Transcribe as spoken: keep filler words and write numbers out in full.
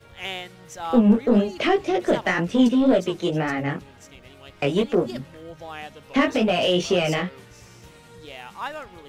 อืมอืมถ้าถ้าเกิดตามที่ที่เลยไปกินมานะแต่ญี่ปุ่นถ้าเป็นในเอเชียนะ